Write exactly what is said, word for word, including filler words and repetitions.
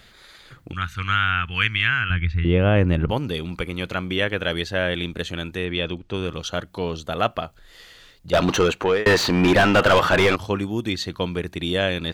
Una zona bohemia a la que se llega en el Bonde, un pequeño tranvía que atraviesa el impresionante viaducto de los Arcos de Lapa. Ya mucho después, Miranda trabajaría en Hollywood y se convertiría en